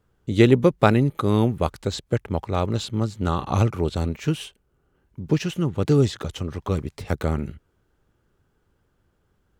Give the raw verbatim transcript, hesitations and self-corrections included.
ییٚلہ بہٕ پنٕنۍ کٲم وقتس پیٹھ مۄکلاونس منٛز نااہل روزان چھس، بہٕ چھس نہٕ وۄدٲسۍ گژھن رکٲوتھ ہیکان۔